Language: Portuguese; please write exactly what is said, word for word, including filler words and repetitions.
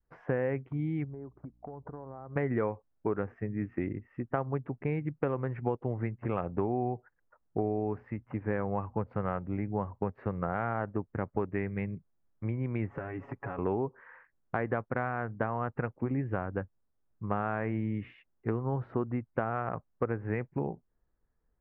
consegue meio que controlar melhor, por assim dizer. Se está muito quente, pelo menos bota um ventilador, ou se tiver um ar-condicionado, liga um ar-condicionado para poder men- minimizar esse calor. Aí dá para dar uma tranquilizada. Mas eu não sou de estar, por exemplo,